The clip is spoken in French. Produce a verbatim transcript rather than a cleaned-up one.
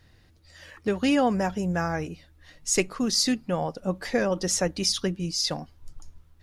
Le río Mari Mari s'écoule sud-nord au cœur de sa distribution.